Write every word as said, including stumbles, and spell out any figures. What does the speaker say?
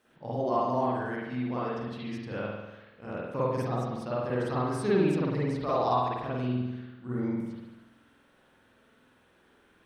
a whole lot longer if you wanted to choose to uh, focus on some stuff there. So I'm assuming some things fell off the cutting room